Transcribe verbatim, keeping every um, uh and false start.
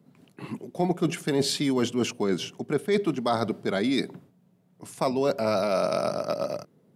como que eu diferencio as duas coisas? O prefeito de Barra do Piraí falou... A,